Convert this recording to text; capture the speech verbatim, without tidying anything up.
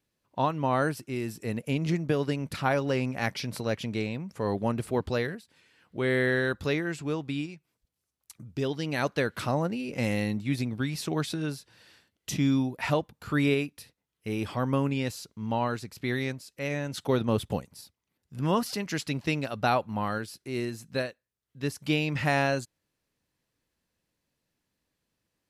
On Mars is an engine-building, tile-laying action selection game for one to four players, where players will be building out their colony and using resources to help create a harmonious Mars experience and score the most points. The most interesting thing about Mars is that this game has